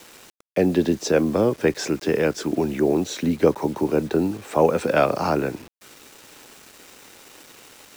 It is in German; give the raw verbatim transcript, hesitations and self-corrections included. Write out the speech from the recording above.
Ende Dezember wechselte er zu Unions Ligakonkurrenten VfR Aalen.